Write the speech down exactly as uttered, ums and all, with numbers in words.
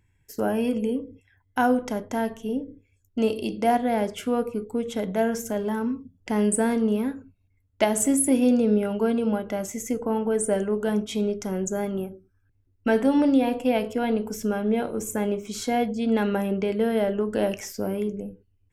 Kiswahili au TATAKI ni idara ya Chuo Kikuu cha Dar es Salaam, Tanzania. Taasisi hii ni miongoni mwa taasisi kongwe za lugha nchini Tanzania. Madhumuni yake yakiwa ni kusimamia usanifishaji na maendeleo ya lugha ya Kiswahili.